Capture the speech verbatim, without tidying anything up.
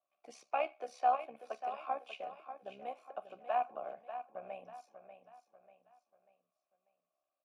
Despite the self-inflicted hardship, the myth of the battler remains.